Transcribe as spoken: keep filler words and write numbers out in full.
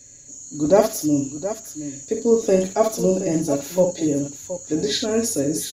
Good afternoon. Good afternoon. People think afternoon ends at four p m The dictionary says